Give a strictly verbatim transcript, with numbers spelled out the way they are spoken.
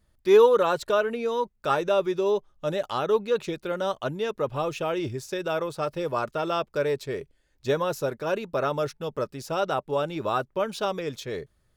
તેઓ રાજકારણીઓ, કાયદાવિદો અને આરોગ્ય ક્ષેત્રના અન્ય પ્રભાવશાળી હિસ્સેદારો સાથે વાર્તાલાપ કરે છે, જેમાં સરકારી પરામર્શનો પ્રતિસાદ આપવાની વાત પણ સામેલ છે.